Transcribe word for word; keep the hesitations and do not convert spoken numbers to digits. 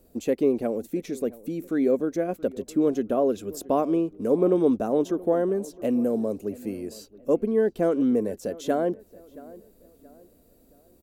Checking account with features like fee-free overdraft up to two hundred dollars with SpotMe, no minimum balance requirements, and no monthly fees. Open your account in minutes at Chime.